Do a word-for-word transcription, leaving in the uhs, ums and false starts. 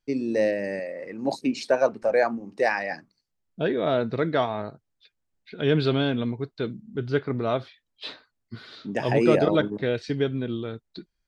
المخ يشتغل بطريقه ممتعه يعني. ايوه ترجع ايام زمان لما كنت بتذاكر بالعافيه. ده ابوك قاعد حقيقه يقول والله. لك سيب يا ابني